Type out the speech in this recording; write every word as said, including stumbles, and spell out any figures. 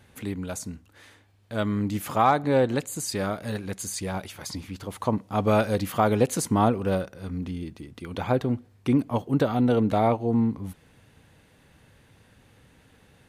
leben lassen. Ähm, die Frage letztes Jahr, äh, letztes Jahr, ich weiß nicht, wie ich drauf komme, aber äh, die Frage letztes Mal oder ähm, die, die, die Unterhaltung ging auch unter anderem darum,